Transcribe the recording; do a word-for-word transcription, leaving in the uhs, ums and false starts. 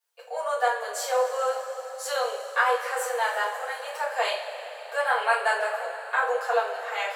अनुदान मोनसेयावबो जों आय खाजोना दानख'नायनि थाखाय गोनां मानदान्दाखौ आबुं खालामनो हायाखै।